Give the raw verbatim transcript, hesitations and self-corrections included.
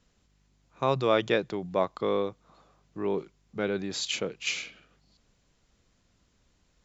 how do I get to Barker Road Methodist Church